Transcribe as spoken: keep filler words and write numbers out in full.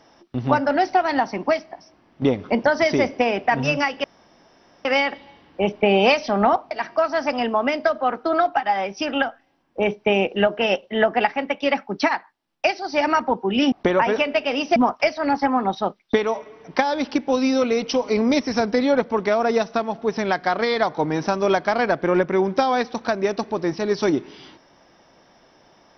uh-huh. cuando no estaba en las encuestas. Bien. Entonces, sí. este, también uh-huh. hay que ver este, eso, ¿no? Las cosas en el momento oportuno para decirlo, este, lo que, lo que la gente quiere escuchar. Eso se llama populismo. Pero, Hay pero, gente que dice, no, eso no hacemos nosotros. Pero cada vez que he podido le he hecho en meses anteriores, porque ahora ya estamos pues en la carrera o comenzando la carrera, pero le preguntaba a estos candidatos potenciales, oye,